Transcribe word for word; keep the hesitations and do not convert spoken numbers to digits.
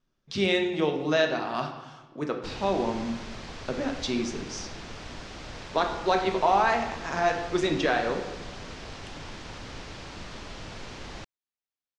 Begin your letter with a poem about Jesus. Like, like if I had, was in jail